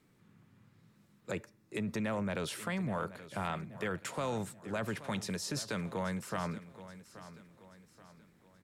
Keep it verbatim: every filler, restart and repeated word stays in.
like in Donella Meadows' framework, um, there are twelve leverage points in a system going from